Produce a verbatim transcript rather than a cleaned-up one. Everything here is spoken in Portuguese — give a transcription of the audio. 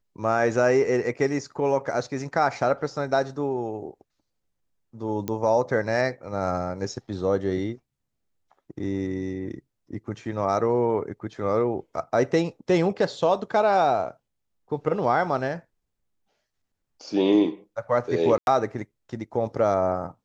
Mas aí é é que eles colocaram. Acho que eles encaixaram a personalidade do, do, do Walter, né? na- nesse episódio aí. E, e continuaram. E continuaram. a- Aí tem, tem um que é só do cara comprando arma, né? Sim, Da quarta tem. temporada, que ele, que ele compra.